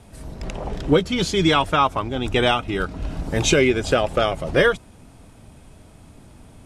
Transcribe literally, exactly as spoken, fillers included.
Wait till you see the alfalfa. I'm going to get out here and show you this alfalfa. There's